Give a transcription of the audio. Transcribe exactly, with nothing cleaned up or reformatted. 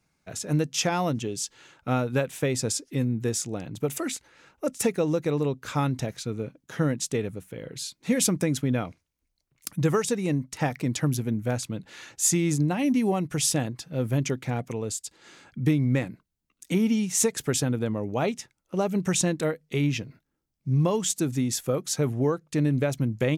and the challenges uh, that face us in this lens. But first, let's take a look at a little context of the current state of affairs. Here's some things we know. Diversity in tech, in terms of investment, sees ninety-one percent of venture capitalists being men. eighty-six percent of them are white, eleven percent are Asian. Most of these folks have worked in investment banking